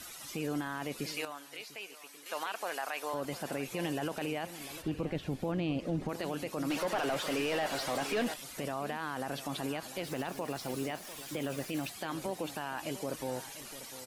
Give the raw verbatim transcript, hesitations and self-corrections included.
Ha sido una decisión triste y difícil de tomar por el arraigo de esta tradición en la localidad y porque supone un fuerte golpe económico para la hostelería y la restauración, pero ahora la responsabilidad es velar por la seguridad de los vecinos. Tampoco está el cuerpo